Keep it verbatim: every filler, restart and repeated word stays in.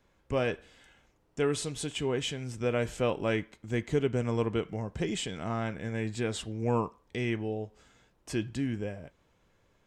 but there were some situations that I felt like they could have been a little bit more patient on, and they just weren't able to do that.